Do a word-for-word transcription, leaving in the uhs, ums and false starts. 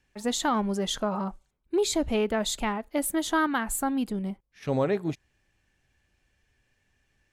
ورزش آموزشگاه ها. میشه پیداش کرد. اسمشو هم مهسا میدونه. شماره گوش